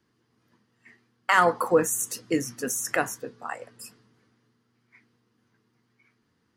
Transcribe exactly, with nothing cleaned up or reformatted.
Alquist is disgusted by it.